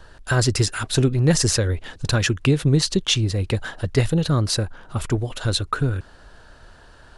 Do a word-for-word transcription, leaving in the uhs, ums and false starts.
as it is absolutely necessary that I should give Mister Cheesacre a definite answer after what has occurred.